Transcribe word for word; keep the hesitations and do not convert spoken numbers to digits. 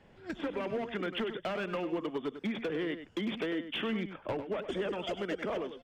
Except I walked in the church, I didn't know whether it was an Easter egg, Easter egg tree or what. She had on so many colors.